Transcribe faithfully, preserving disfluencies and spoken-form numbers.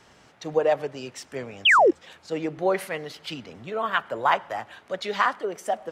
to whatever the experience is. So your boyfriend is cheating. You don't have to like that, but you have to accept the